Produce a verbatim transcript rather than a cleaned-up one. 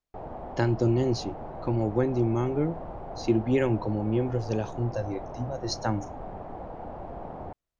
Tanto Nancy como Wendy Munger sirvieron como miembros de la junta directiva de Stanford.